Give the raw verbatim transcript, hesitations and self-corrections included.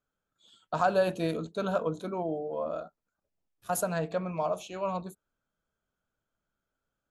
راح قال لي قالت ايه، قلت لها قلت له حسن هيكمل ما اعرفش ايه وانا هضيف.